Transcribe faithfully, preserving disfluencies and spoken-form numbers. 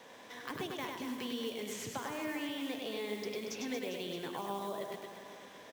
I think that can be inspiring and intimidating all at the